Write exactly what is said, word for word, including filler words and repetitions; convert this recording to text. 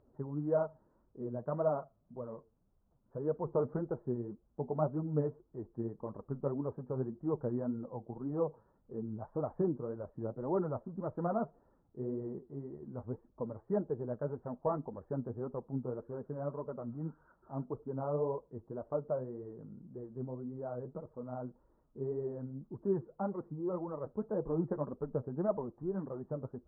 seguridad. Eh, la Cámara, bueno, se había puesto al frente hace poco más de un mes este, con respecto a algunos hechos delictivos que habían ocurrido en la zona centro de la ciudad. Pero bueno, en las últimas semanas eh, eh, los comerciantes de la calle San Juan, comerciantes de otro punto de la ciudad de General Roca, también han cuestionado este, la falta de, de, de movilidad, de personal. Eh, ¿Ustedes han recibido alguna respuesta de provincia con respecto a este tema? Porque estuvieron realizando gestiones.